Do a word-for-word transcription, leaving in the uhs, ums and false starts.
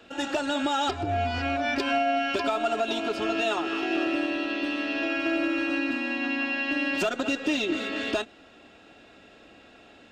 कलमा ते कामल वली को सुनते हैं जरब दी